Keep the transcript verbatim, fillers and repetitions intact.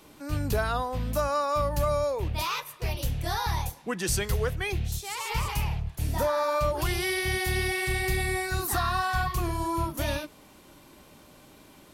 Down the road. That's pretty good. Would you sing it with me? Sure. The, the wheels are moving.